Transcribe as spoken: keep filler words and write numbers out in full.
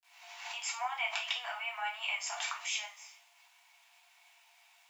It's more than taking away money and subscriptions.